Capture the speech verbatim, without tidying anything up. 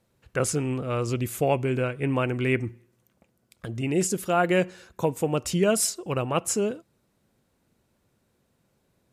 Das sind äh, so die Vorbilder in meinem Leben. Die nächste Frage kommt von Matthias oder Matze.